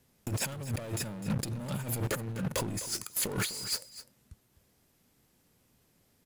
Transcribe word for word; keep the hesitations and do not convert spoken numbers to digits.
The town of Bytown did not have a permanent police force.